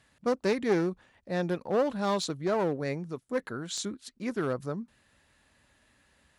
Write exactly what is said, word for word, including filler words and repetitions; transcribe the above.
But they do, and an old house of Yellow Wing the Flicker suits either of them.